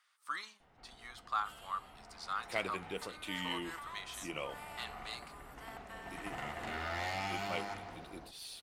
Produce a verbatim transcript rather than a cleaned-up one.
free-to-use platform is designed kind to of indifferent to you, you know. And make it, it, it might, it, it's